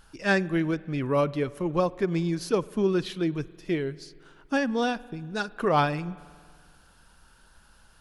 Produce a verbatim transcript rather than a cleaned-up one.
Be angry with me, Rodya, for welcoming you so foolishly with tears. I am laughing, not crying.